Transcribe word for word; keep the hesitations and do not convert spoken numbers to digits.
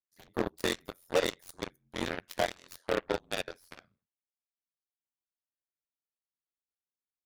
People take the flakes with bitter Chinese herbal medicine.